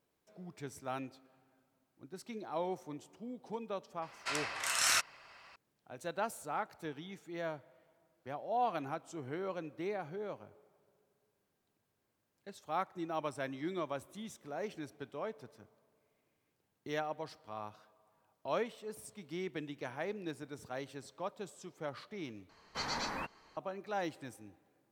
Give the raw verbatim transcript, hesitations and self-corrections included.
gutes Land. Und es ging auf und trug hundertfach Frucht. Als er das sagte, rief er, wer Ohren hat zu hören, der höre. Es fragten ihn aber seine Jünger, was dies Gleichnis bedeutete. Er aber sprach, euch ist gegeben, die Geheimnisse des Reiches Gottes zu verstehen, aber in Gleichnissen